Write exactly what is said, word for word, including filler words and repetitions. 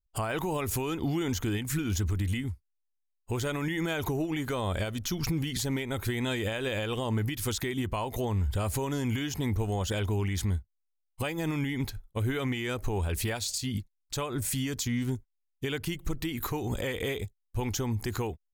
Har alkohol fået en uønsket indflydelse på dit liv? Hos Anonyme Alkoholikere er vi tusindvis af mænd og kvinder i alle aldre med vidt forskellige baggrunde, der har fundet en løsning på vores alkoholisme. Ring anonymt og hør mere på halvfjerds ti tolv fireogtyve eller kig på d k a a punktum d k.